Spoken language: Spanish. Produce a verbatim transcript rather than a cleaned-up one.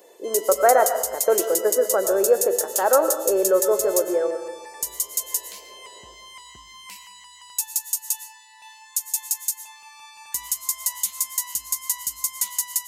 Y mi papá era católico, entonces cuando ellos se casaron, eh, los dos se volvieron.